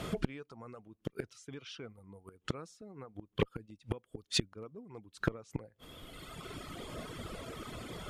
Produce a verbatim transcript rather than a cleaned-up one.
При этом она будет, это совершенно новая трасса, она будет проходить в обход всех городов, она будет скоростная.